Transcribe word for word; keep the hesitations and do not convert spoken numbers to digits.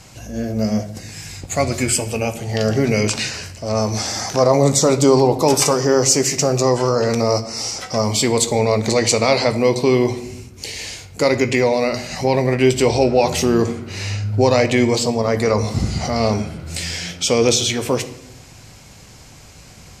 and uh, probably do something up in here, who knows. Um, but I'm going to try to do a little cold start here, see if she turns over, and uh, um, see what's going on. Because like I said, I have no clue. Got a good deal on it. What I'm going to do is do a whole walkthrough what I do with them when I get them. Um, so this is your first